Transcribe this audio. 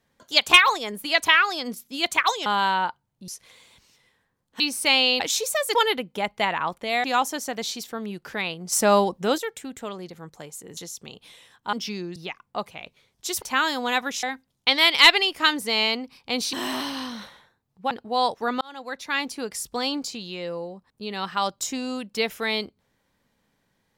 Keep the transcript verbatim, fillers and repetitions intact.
The Italians, the Italians, the Italians. Uh, she's saying, she says she wanted to get that out there. She also said that she's from Ukraine. So those are two totally different places. Just me. Um, Jews. Yeah. Okay. Just Italian whenever she. And then Ebony comes in and she. What? Well, Ramona, we're trying to explain to you, you know, how two different